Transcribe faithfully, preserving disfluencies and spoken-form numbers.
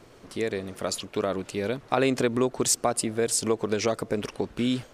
în infrastructura rutieră, ale între blocuri, spații verzi, locuri de joacă pentru copii,